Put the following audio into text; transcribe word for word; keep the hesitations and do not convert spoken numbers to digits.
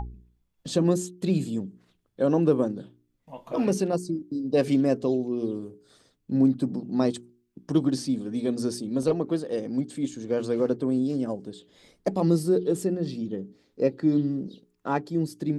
Chama-se Trivium. É o nome da banda. Ok. É uma cena assim, heavy metal, eh, muito b- mais progressiva, digamos assim. Mas é uma coisa, é muito fixe. Os gajos agora estão aí em altas. Epá, mas a, a cena gira é que hum, há aqui um stream